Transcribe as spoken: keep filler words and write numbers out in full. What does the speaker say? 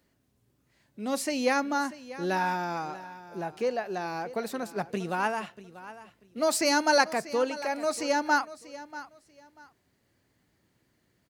No se llama la, la, ¿qué? La, la ¿cuáles son las? La privada. No se llama la católica, no se llama